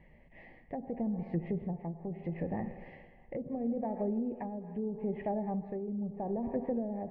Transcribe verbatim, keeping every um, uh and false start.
دست کم بیست و شش نفر کشته شدند. اسماعیل بقایی از دو کشور همسایه مسلح به سلاح